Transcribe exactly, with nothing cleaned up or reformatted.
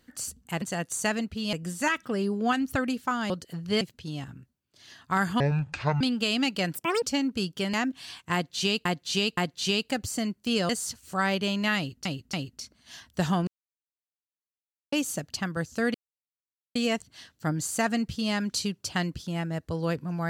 It's at seven p.m. exactly one thirty-five this p.m. Our homecoming game against Burlington begins at Jake at Jake at Jacobson Field this Friday night. The home game September thirtieth from seven p.m. to ten p.m. at Beloit Memorial.